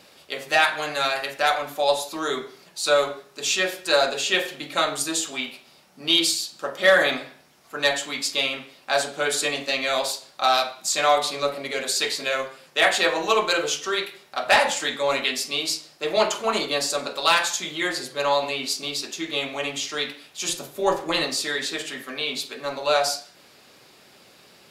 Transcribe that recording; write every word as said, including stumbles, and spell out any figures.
if that one uh, if that one falls through. So the shift uh, the shift becomes this week Nice preparing for next week's game as opposed to anything else. Uh, Saint Augustine looking to go to six and oh. They actually have a little bit of a streak, a bad streak going against Nice. They've won twenty against them, but the last two years has been all Nice. Nice, a two-game winning streak. It's just the fourth win in series history for Nice, but nonetheless,